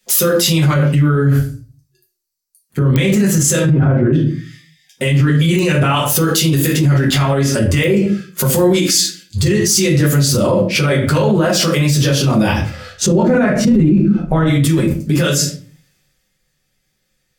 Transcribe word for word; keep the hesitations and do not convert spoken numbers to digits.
thirteen hundred, you were, your maintenance at seventeen hundred, and you were eating about thirteen to fifteen hundred calories a day for four weeks. Didn't see a difference though. Should I go less, or any suggestion on that? So what kind of activity are you doing? Because